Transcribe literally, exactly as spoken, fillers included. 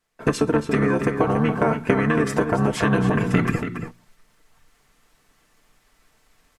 Es otra actividad económica que viene destacándose en el municipio.